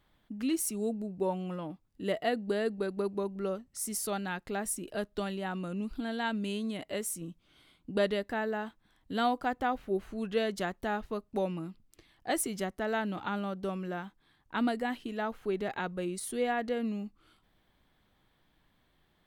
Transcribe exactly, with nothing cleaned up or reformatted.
Gli si wogbugbɔ ŋlɔ le egbegbe gbegbɔgblɔ si sɔna klasi etɔ̃lia me nuxlẽla mee nye esi: Gbe ɖeka la, lãwo katã ƒo ƒu ɖe dzata ƒe kpɔ me. Esi dzata la nɔ alɔ̃ dɔm la, amegaxi la ƒoe ɖe abei sue aɖe nu.